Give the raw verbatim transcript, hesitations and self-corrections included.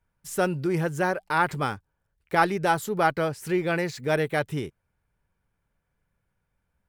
सन् दुई हजार आठमा कालिदासूबाट श्रीगणेश गरेका थिए।